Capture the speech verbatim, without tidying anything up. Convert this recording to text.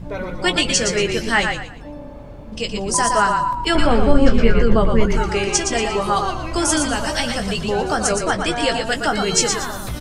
quyết định trở về Thượng Hải. Kiện bố ra tòa, yêu cầu vô hiệu việc từ bỏ quyền thừa kế trước đây của họ. Cô Dư và các anh khẳng định bố còn giấu khoản tiết kiệm vẫn còn mười triệu.